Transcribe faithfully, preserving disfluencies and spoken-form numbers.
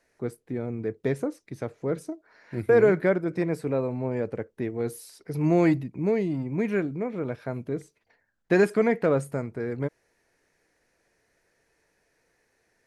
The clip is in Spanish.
cuestión de pesas, quizá fuerza, pero el Ujú. cardio tiene su lado muy atractivo, es, es muy, di- muy, muy, rel- no relajante, es- te desconecta bastante. Me